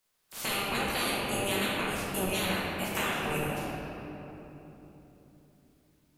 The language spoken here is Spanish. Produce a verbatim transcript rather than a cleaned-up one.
Se encuentra en Indianápolis, Indiana, Estados Unidos.